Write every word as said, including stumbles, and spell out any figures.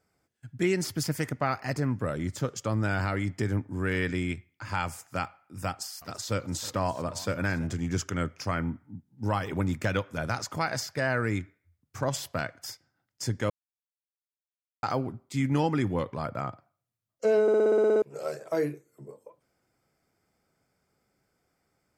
Being specific about Edinburgh, you touched on there how you didn't really have that that's that certain start or that certain end, and you're just going to try and write it when you get up there. That's quite a scary prospect to go. Do you normally work like that? Uh, I, I